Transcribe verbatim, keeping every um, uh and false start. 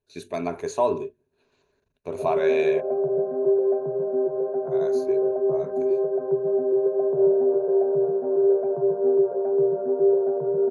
si spende anche soldi per fare... Eh sì, infatti.